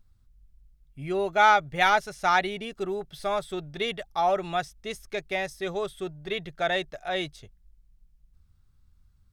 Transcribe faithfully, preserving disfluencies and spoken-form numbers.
योगाभ्यास शारीरिक रूपसँ सुदृढ़ आओर मस्तिष्ककेँ सेहो सुदृढ़ करैत अछि।